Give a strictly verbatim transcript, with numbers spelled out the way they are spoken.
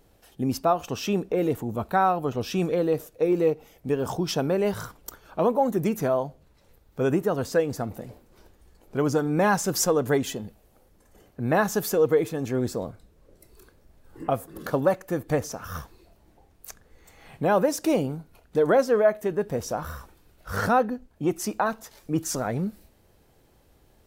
למספר שלושים אלף ובקר ו-שלושים אלף אלה ברכוש המלך. I won't go into detail, but the details are saying something. That it was a massive celebration, a massive celebration in Jerusalem of collective Pesach. Now this king that resurrected the Pesach, Chag Yetziat Mitzrayim,